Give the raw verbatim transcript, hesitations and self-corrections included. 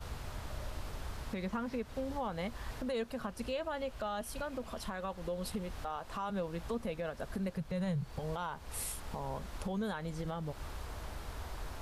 되게 상식이 풍부하네. 근데 이렇게 같이 게임하니까 시간도 가- 잘 가고 너무 재밌다. 다음에 우리 또 대결하자. 근데 그때는 뭔가 어 돈은 아니지만 뭐